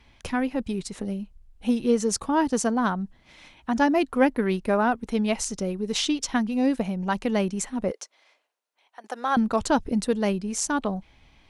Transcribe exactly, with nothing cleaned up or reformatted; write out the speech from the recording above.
Carry her beautifully. He is as quiet as a lamb, and I made Gregory go out with him yesterday with a sheet hanging over him like a lady's habit, and the man got up into a lady's saddle.